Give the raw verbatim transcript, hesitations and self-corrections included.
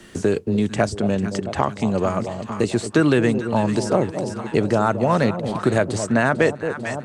The New Testament talking about that you're still living on this earth. If God wanted, he could have just snapped it